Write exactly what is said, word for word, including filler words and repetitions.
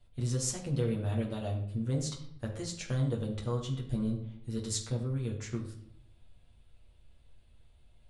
It is a secondary matter that I am convinced that this trend of intelligent opinion is a discovery of truth.